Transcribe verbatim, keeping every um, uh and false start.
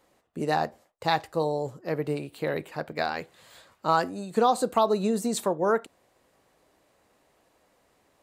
be that tactical, everyday carry type of guy. Uh, you could also probably use these for work.